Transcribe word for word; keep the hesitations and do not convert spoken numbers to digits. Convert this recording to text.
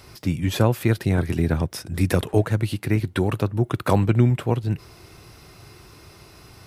die u zelf veertien jaar geleden had, die dat ook hebben gekregen door dat boek? Het kan benoemd worden.